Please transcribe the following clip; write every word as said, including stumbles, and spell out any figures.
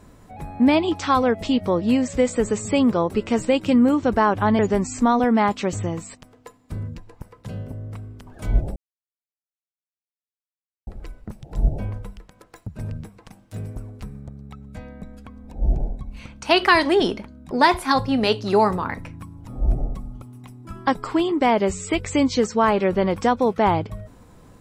Many taller people use this as a single because they can move about on it than smaller mattresses. Take our lead. Let's help you make your mark. A queen bed is six inches wider than a double bed,